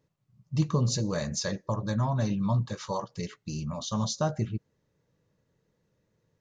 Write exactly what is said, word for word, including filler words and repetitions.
Di conseguenza il Pordenone e il Monteforte Irpino sono stati ripresi.